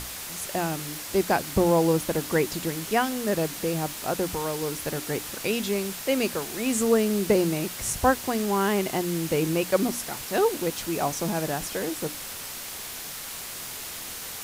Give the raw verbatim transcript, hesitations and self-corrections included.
Um, they've got Barolos that are great to drink young, that have, they have other Barolos that are great for aging. They make a Riesling, they make sparkling wine, and they make a Moscato, which we also have at Esther's. That's